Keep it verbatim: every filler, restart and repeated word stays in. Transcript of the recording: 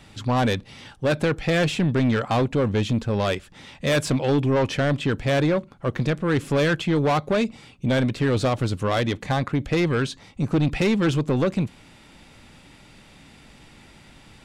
wanted. Let their passion bring your outdoor vision to life. Add some old world charm to your patio or contemporary flair to your walkway. United Materials offers a variety of concrete pavers, including pavers with the look and